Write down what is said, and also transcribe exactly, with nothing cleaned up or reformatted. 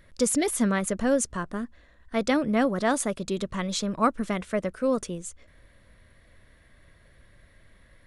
Dismiss him, I suppose, Papa. I don't know what else I could do to punish him or prevent further cruelties.